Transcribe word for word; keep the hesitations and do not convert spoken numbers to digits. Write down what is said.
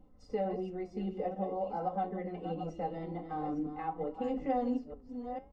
So we received a total of one hundred eighty-seven um, applications.